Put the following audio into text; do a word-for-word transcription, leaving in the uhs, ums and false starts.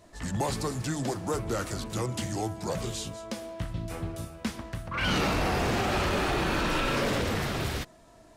You must undo what Redback has done to your brothers.